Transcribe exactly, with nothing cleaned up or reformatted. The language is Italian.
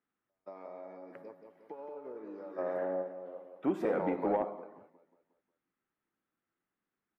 Da poveri alla... Tu sei abituato...